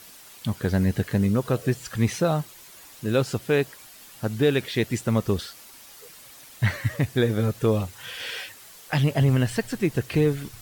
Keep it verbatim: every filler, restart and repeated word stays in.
אוקיי, אז אני אתקן, אם לא כרטיס כניסה, ללא ספק, הדלק שהטיס את המטוס. לעבר התואר. אני, אני מנסה קצת להתעכב